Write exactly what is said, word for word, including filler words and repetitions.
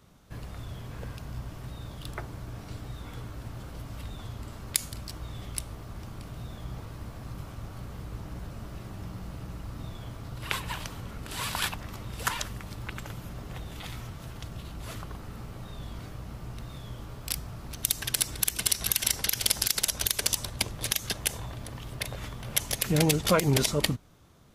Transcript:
Yeah, I'm going to tighten this up a bit.